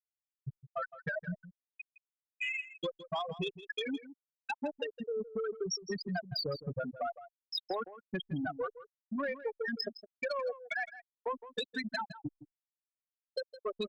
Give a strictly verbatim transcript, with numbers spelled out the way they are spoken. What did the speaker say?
This episode of the Sports History Network. We're able to go back for history now.